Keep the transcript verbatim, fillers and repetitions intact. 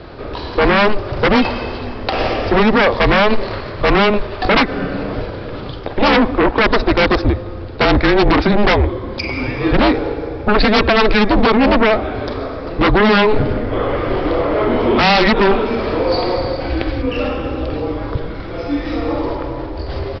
가면 머리 스윙이고요. 가면 가면 머리 그냥 그렇게 어떻습니까? 어떻습니까? tangan kirinya berseimbang. Jadi fungsinya tangan kiri itu buat apa? Bergoyang. Nah gitu.